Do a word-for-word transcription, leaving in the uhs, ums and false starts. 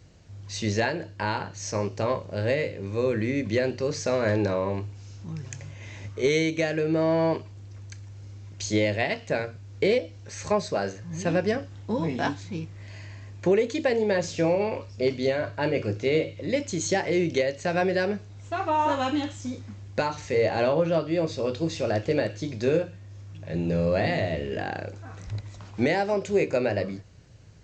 Suzanne a cent ans révolus, bientôt cent un ans. Oh là. Et également Pierrette et Françoise. Oui. Ça va bien? Oh, oui. Parfait. Pour l'équipe animation, eh bien, à mes côtés, Laetitia et Huguette. Ça va, mesdames? Ça va. Ça va, merci. Parfait. Alors aujourd'hui, on se retrouve sur la thématique de Noël. Mais avant tout, et comme à l'habitude,